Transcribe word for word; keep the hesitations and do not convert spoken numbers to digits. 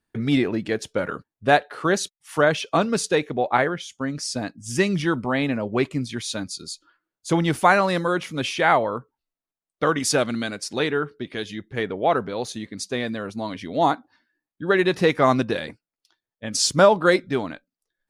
immediately gets better. That crisp, fresh, unmistakable Irish Spring scent zings your brain and awakens your senses. So when you finally emerge from the shower, thirty-seven minutes later, because you pay the water bill so you can stay in there as long as you want, you're ready to take on the day and smell great doing it.